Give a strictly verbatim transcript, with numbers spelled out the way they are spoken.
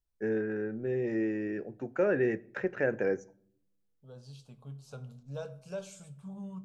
Euh, mais en tout cas, elle est très très intéressante. Vas-y, je t'écoute. Ça me... Là, là, je suis tout,